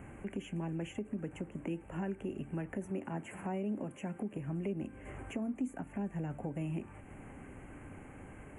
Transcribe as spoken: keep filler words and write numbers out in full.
के शिमाल मशरिक में बच्चों की देखभाल के एक मरकज में आज फायरिंग और चाकू के हमले में चौंतीस अफराद हलाक हो गए हैं।